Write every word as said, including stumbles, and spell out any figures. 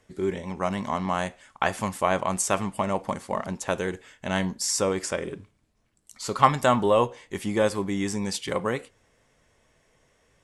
booting, running on my iPhone five on seven point oh point four untethered, and I'm so excited. So comment down below if you guys will be using this jailbreak.